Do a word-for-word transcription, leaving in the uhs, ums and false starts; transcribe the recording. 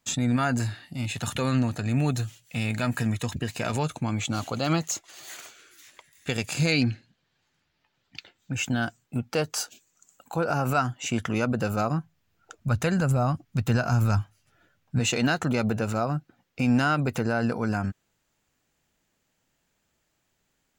שנלמד, שתכתוב לנו את הלימוד, גם כן מתוך פרקי אבות, כמו המשנה הקודמת. פרק ה', משנה י"ט, כל אהבה שהיא תלויה בדבר, בטל דבר, בטלה אהבה, ושאינה תלויה בדבר, אינה בטלה לעולם.